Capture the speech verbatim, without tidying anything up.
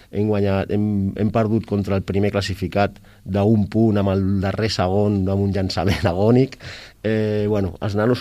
hem guanyat, hem, hem perdut contra el primer classificat d'un punt amb el darrer segon amb un llançament agònic. Eh, bueno, els nanos